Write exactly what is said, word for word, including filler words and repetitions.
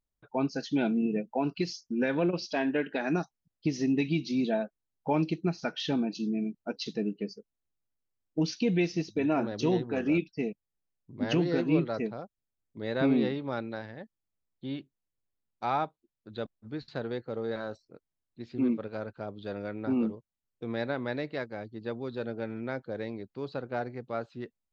कौन सच में अमीर है, कौन किस लेवल ऑफ स्टैंडर्ड का है ना, कि जिंदगी जी रहा है, कौन कितना सक्षम है जीने में अच्छे तरीके से, उसके बेसिस पे ना, देखो मैं भी जो यही बोल रहा गरीब था थे, मैं जो भी यही बोल गरीब रहा थे। था मेरा भी हम्म। यही मानना है कि आप जब भी सर्वे करो या स- किसी भी हम्म। प्रकार का आप जनगणना हम्म। करो, तो मेरा मैंने क्या कहा कि जब वो जनगणना करेंगे तो सरकार के पास ये